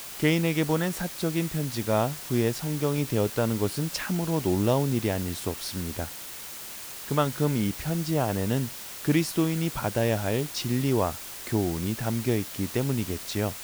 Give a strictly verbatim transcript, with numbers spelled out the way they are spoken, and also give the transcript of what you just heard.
개인에게 보낸 사적인 편지가 후에 성경이 되었다는 것은 참으로 놀라운 일이 아닐 수 없습니다. 그만큼 이 편지 안에는 그리스도인이 받아야 할 진리와 교훈이 담겨 있기 때문이겠지요.